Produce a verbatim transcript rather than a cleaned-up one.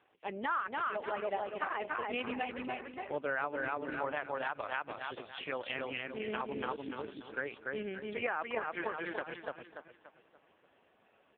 a knock, not like it at time. Maybe, maybe, maybe. Well, their album, their album, more that, more that, but ABBA, just chill ambient, ambient album, album, album, great, great. So yeah, yeah, of course, there's stuff, there's stuff, there's stuff.